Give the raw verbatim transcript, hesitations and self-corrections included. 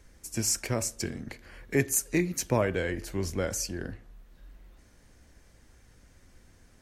It's disgusting. Its eight by eight was last year.